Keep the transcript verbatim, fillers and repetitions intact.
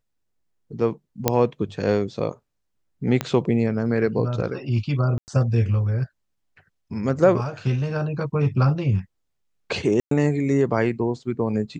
मतलब बहुत कुछ है ऐसा। मिक्स ओपिनियन है मेरे एक ही बहुत बार सारे। मतलब एक ही बार में सब देख लोगे? तो मतलब बाहर खेलने जाने का कोई प्लान नहीं है? खेलने के लिए भाई दोस्त भी तो होने चाहिए।